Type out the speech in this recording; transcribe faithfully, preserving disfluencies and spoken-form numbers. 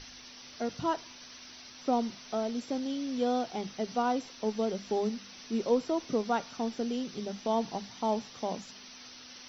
Apart from a listening ear and advice over the phone, we also provide counselling in the form of house calls